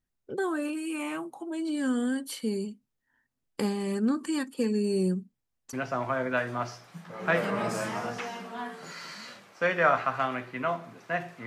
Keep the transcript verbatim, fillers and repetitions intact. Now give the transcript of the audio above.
Não, ele é um comediante. É, não tem aquele. 皆さんおはようございます。はい、おはようございます。それでは母の日のですね。